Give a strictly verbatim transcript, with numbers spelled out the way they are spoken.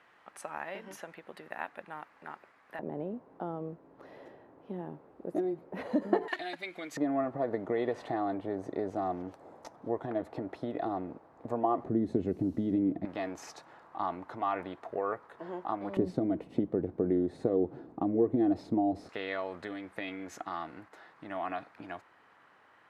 outside. Mm-hmm. Some people do that, but not not that many. Um, yeah. And I think once again, one of probably the greatest challenges is um, we're kind of compete. Um, Vermont producers are competing against um, commodity pork, mm-hmm. um, which mm-hmm. is so much cheaper to produce. So I'm um, working on a small scale, doing things, um, you know, on a you know.